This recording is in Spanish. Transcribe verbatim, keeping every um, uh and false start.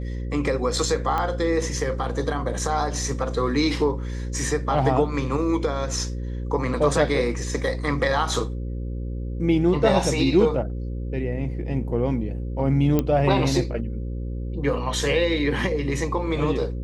en que el hueso se parte, si se parte transversal, si se parte oblicuo, si se parte Ajá. con minutas, con minutas, o sea, o sea que, que se quede en pedazos. Minutas, o sea, virutas, sería en, en Colombia, o en minutas bueno, en, sí. en español. Yo no sé, ellos dicen con minutas. Oye.